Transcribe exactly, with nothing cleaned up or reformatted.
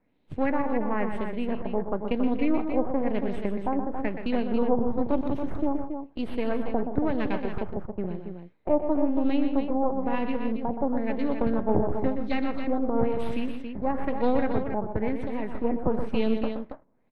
fuera de mal se briga por cualquier motivo, ese representante se activa el globo de superposición y se va y se actúa en la catorce posicional. Esto en un momento tuvo varios impactos negativos con la población, ya no siendo de sí, ya se cobra por transferencias al cien por ciento.